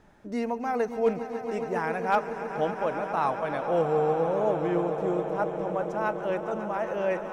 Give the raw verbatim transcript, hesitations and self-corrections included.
ดีมากๆเลยคุณอีกอย่างนะครับผมเปิดหน้าต่างไปเนี่ยโอ้โหวิวทิวทัศน์ธรรมชาติเอ่ยต้นไม้เอ่ย